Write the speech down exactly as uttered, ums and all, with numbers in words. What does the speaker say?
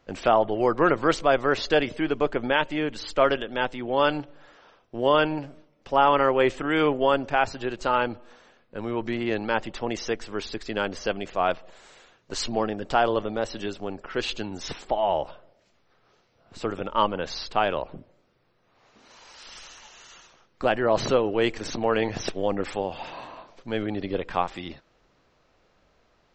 infallible word. We're in a verse-by-verse study through the book of Matthew. Just started at Matthew one, one, plowing our way through, one passage at a time, and we will be in Matthew twenty-six, verse sixty-nine to seventy-five this morning. The title of the message is When Christians Fall. Sort of an ominous title. Glad you're all so awake this morning. It's wonderful. Maybe we need to get a coffee.